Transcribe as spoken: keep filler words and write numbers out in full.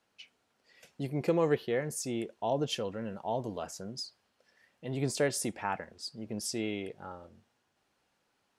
You can come over here and see all the children and all the lessons, and you can start to see patterns. You can see um,